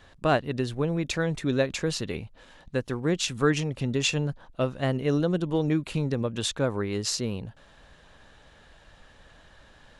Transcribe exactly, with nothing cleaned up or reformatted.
But it is when we turn to electricity that the rich virgin condition of an illimitable new kingdom of discovery is seen.